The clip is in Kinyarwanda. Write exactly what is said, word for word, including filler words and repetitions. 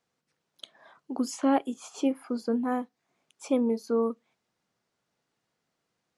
Gusa iki cyifuzo nta cyemezo